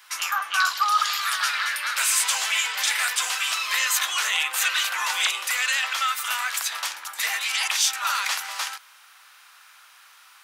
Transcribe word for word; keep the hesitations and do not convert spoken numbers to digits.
Das ist Tobi, Checker Tobi, der ist cool, ey, ziemlich groovy. Der, der immer fragt, wer die Action mag.